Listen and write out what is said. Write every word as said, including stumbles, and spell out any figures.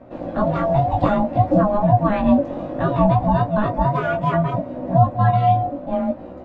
Ông Năm lấy cái chạy trước phòng ông nước ngoài này, ông này mới mở mở cửa ra cái ông ấy rút vô đây.